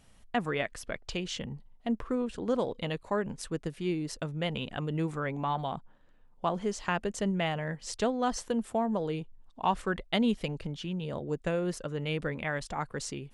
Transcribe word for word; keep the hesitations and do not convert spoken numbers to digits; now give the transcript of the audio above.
every expectation, and proved little in accordance with the views of many a maneuvering mamma, while his habits and manner, still less than formerly, offered anything congenial with those of the neighboring aristocracy.